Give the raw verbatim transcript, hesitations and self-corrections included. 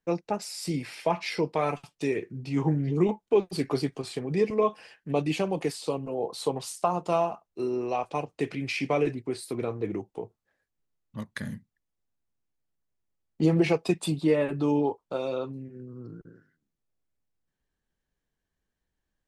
In realtà sì, faccio parte di un gruppo, se così possiamo dirlo, ma diciamo che sono sono stata la parte principale di questo grande gruppo. Ok. Io invece a te ti chiedo, ehm,